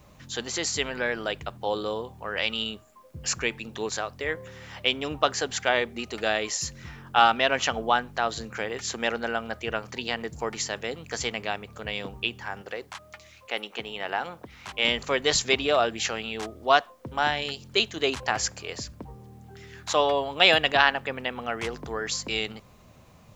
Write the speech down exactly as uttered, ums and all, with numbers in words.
So this is similar like Apollo or any scraping tools out there. And yung pag-subscribe dito guys, uh, meron siyang one thousand credits. So meron na lang natirang three hundred forty-seven kasi nagamit ko na yung eight hundred kani-kanina lang. And for this video, I'll be showing you what my day-to-day task is. So ngayon, naghahanap kami ng mga realtors in